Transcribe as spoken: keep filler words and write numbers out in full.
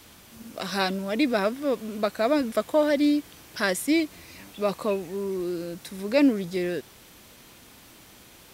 ahantu ari bakaba bava ko hari hasi baka tuvugana urugero